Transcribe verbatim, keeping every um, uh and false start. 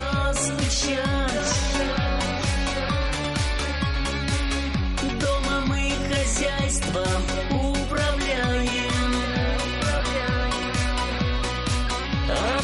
Дома мы хозяйством управляем.